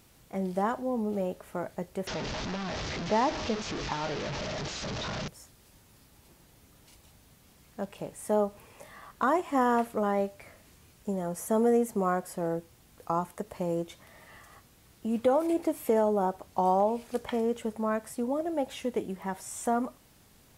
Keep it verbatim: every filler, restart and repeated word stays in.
And that will make for a different mark. That gets you out of your hands sometimes. Okay, so I have like, you know, some of these marks are off the page. You don't need to fill up all the page with marks. You want to make sure that you have some